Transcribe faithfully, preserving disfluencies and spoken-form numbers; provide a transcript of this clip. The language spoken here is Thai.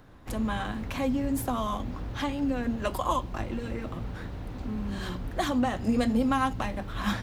จะมาแค่ยื่นซองให้เงินแล้วก็ออกไปเลยเหรอทำแบบนี้มันไม่มากไปนะคะ